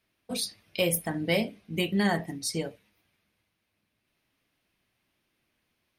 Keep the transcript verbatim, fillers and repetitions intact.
És també digne d'atenció.